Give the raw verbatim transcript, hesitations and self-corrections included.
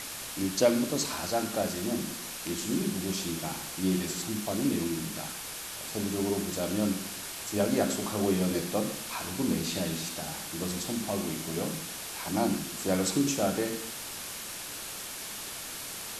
일 장부터 사 장까지는 예수님이 누구신가 이에 대해서 선포하는 내용입니다. 세부적으로 보자면 구약이 약속하고 예언했던 바로 그 메시아이시다. 이것을 선포하고 있고요. 다만 구약을 성취하되